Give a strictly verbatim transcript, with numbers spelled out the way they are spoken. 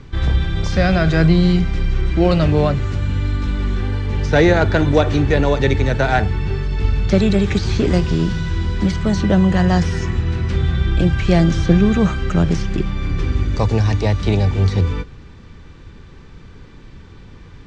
Saya nak jadi world number one. Saya akan buat impian awak jadi kenyataan. Jadi dari kecil lagi, Miss pun sudah menggalas impian seluruh keluarga Siddiq. Kau kena hati-hati dengan Kungseng.